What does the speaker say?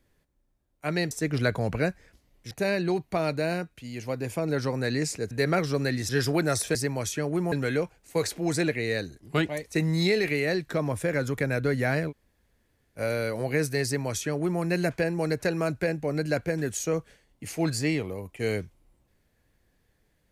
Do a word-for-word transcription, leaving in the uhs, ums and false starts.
En même temps que je la comprends. J'étends l'autre pendant, puis je vais défendre le journaliste. La démarche journaliste. J'ai joué dans ce fait d'émotion. Oui, mon film-là, il faut exposer le réel. Oui. C'est nier le réel, comme a fait Radio-Canada hier. Euh, on reste dans les émotions. Oui, mais on a de la peine, mais on a tellement de peine, puis on a de la peine et tout ça. Il faut le dire, là, que